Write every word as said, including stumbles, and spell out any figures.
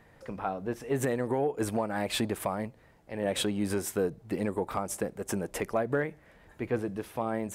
Compile. This is integral is one I actually define, and it actually uses the, the integral constant that's in the tick library, because it defines